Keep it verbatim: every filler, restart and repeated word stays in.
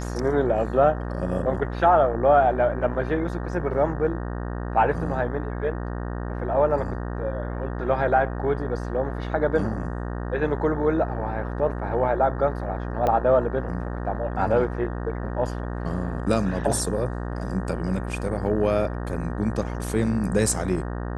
السنين اللي قبلها. انا ما اه كنتش اعرف اللي هو ل- لما جاي يوسف كسب الرامبل فعرفت انه هيمين ايفنت. وفي الاول انا كنت آه، قلت اللي هو هيلاعب كودي، بس اللي هو مفيش حاجه بينهم. مم. لقيت انه كله بيقول لا هو هيختار، فهو هيلاعب جانسر عشان هو العداوه اللي بينهم. فكنت عمال عداوه ايه اللي بينهم اصلا. اه لا، ما بص بقى، يعني انت بما انك مش متابع، هو كان جونتر حرفيا دايس عليه.